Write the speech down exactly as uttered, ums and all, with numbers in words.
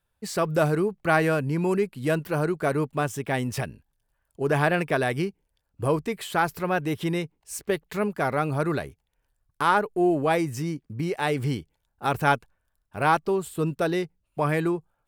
शब्दहरू प्रायः निमोनिक यन्त्रहरूका रूपमा सिकाइन्छन्, उदाहरणका लागि, भौतिकशास्त्रमा देखिने स्पेक्ट्रमका रङहरूलाई आरओवाइजी बिआइभी अर्थात् रातो, सुन्तले, पहेँलो